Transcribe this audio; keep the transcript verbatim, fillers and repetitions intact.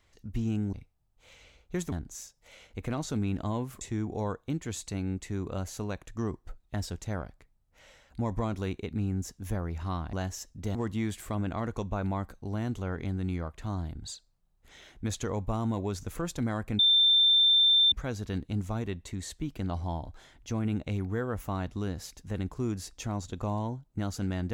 being. Here's the sense. It can also mean of, to, or interesting to a select group, esoteric. More broadly, it means very high, less dense. Word used from an article by Mark Landler in the New York Times. Mister Obama was the first American president invited to speak in the hall, joining a rarefied list that includes Charles de Gaulle, Nelson Mandela,